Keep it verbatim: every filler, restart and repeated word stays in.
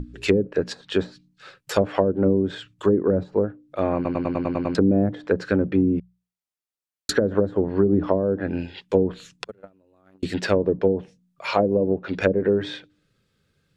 kid that's just tough, hard-nosed, great wrestler. Um, it's a match that's going to be, these guys wrestle really hard and both put it on the line. You can tell they're both high-level competitors.